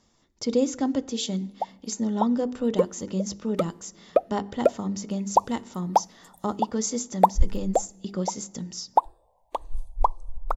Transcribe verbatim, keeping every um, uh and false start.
Today's competition is no longer products against products, but platforms against platforms or ecosystems against ecosystems.